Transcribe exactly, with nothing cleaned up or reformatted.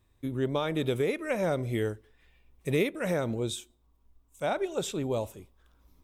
reminded of Abraham here, and Abraham was fabulously wealthy.